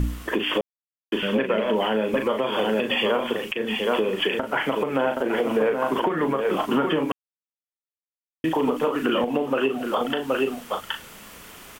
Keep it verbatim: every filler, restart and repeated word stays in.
نبعد على نبعد على الانحراف اللي كان انحراف. احنا قلنا كل ما فيهم كل مطلق بالعموم غير العموم غير مطلق.